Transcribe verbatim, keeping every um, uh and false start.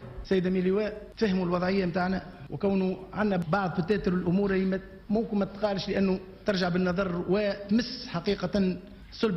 سيد أمير اللواء فهموا الوضعية نتاعنا، وكونه عندنا بعض فتاتر الأمور ممكن ما تقالش لأنه ترجع بالنظر وتمس حقيقة